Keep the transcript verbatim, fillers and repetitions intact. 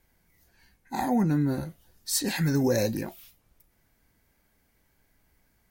Ɛawnem Si Ḥmed Waɛli.